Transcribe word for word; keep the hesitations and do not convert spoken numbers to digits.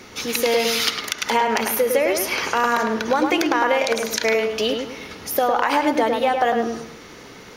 pieces. I have my scissors. Um, one thing about it is it's very deep, so I haven't done it yet, but I'm